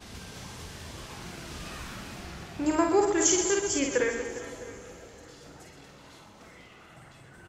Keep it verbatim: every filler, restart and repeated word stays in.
Не могу включить субтитры.